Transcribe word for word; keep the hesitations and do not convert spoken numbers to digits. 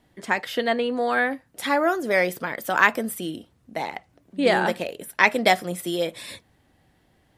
protection anymore. Tyrone's very smart, so I can see that being yeah. the case. I can definitely see it.